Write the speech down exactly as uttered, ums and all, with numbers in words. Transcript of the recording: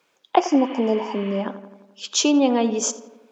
Ad k-neqqen lḥenni, keččini, a yis-s.